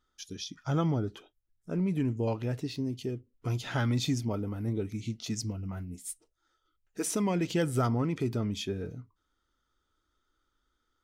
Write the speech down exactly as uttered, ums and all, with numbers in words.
داشتی الان مال تو. ولی میدونی واقعیتش اینه که با اینکه همه چیز مال من، انگار که هیچ چیز مال من نیست. حس مالکیت زمانی پیدا میشه